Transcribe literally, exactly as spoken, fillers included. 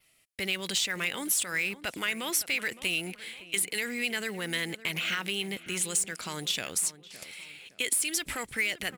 been able to share my own story, but my most favorite thing is interviewing other women and having these listener call-in shows. It seems appropriate that